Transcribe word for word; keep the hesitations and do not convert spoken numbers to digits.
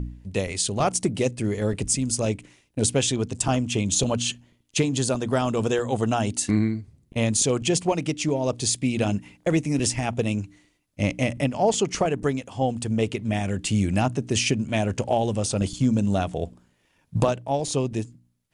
day. So lots to get through, Eric. It seems like, you know, especially with the time change, so much changes on the ground over there overnight. Mm-hmm. And so just want to get you all up to speed on everything that is happening and, and also try to bring it home to make it matter to you. Not that this shouldn't matter to all of us on a human level, but also the